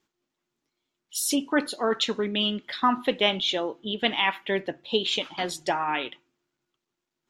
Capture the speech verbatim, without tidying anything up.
Secrets are to remain confidential even after the patient has died.